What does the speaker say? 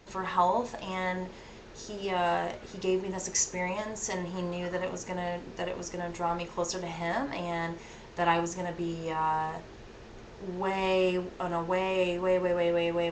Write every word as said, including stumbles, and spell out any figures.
for health, and he uh, he gave me this experience, and he knew that it was gonna that it was gonna draw me closer to him, and that I was gonna be uh, way on a way way way way way way